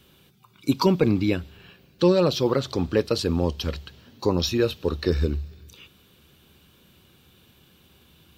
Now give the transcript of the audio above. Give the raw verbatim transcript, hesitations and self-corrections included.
y comprendía todas las obras completas de Mozart conocidas por Köchel.